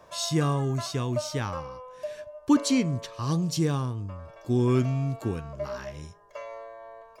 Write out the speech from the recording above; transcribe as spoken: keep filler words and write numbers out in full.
萧萧下，不尽长江滚滚来。